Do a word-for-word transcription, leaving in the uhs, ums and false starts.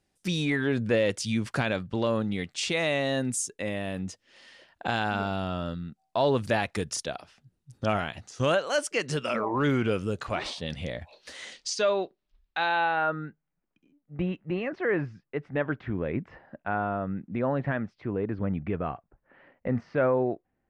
fear that you've kind of blown your chance and um, all of that good stuff. All right, so let, let's get to the root of the question here. So um, the the answer is it's never too late. Um, the only time it's too late is when you give up. And so